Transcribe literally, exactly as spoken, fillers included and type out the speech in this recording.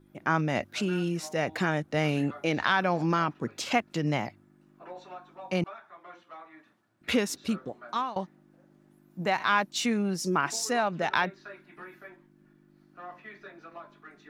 I'm at peace, that kind of thing. And I don't mind protecting that and piss people off that I choose myself, that I... There are a few things I'd like to bring to you.